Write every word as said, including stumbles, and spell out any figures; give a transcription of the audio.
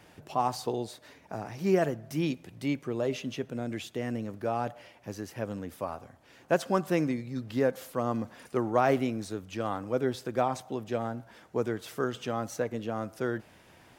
apostles. Uh, he had a deep, deep relationship and understanding of God as his heavenly Father. That's one thing that you get from the writings of John, whether it's the Gospel of John, whether it's First John, Second John, Third.